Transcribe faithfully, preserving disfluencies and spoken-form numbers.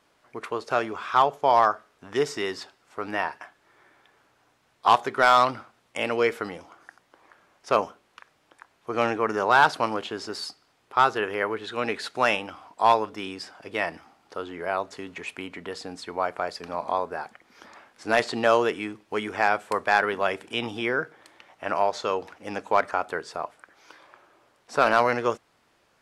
which will tell you how far this is from that. Off the ground and away from you. So we're going to go to the last one, which is this positive here, which is going to explain all of these again. Those are your altitude, your speed, your distance, your Wi-Fi signal, all of that. It's nice to know that you what you have for battery life in here and also in the quadcopter itself. So now we're going to go